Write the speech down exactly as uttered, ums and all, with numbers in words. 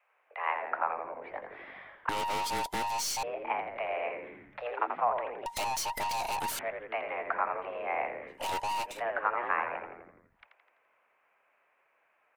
der er kongehuset. Og jeg vil sige, at øh, din opfordring til at flytte den øh, kongelige, øh, kongerække.